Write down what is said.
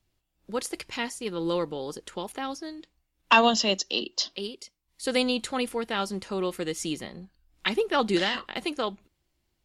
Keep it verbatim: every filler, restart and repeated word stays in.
What's the capacity of the lower bowl? Is it twelve thousand? I want to say it's eight. Eight? So they need twenty-four thousand total for the season. I think they'll do that. I think they'll...